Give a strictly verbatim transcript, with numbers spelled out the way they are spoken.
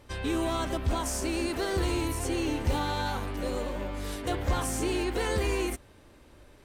You are the possibility, God, no, the possibility.